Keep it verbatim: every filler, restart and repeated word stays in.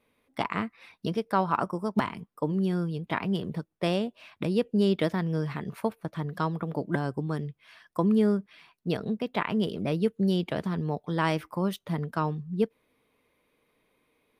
cả những cái câu hỏi của các bạn, cũng như những trải nghiệm thực tế để giúp Nhi trở thành người hạnh phúc và thành công trong cuộc đời của mình, cũng như những cái trải nghiệm để giúp Nhi trở thành một life coach thành công, giúp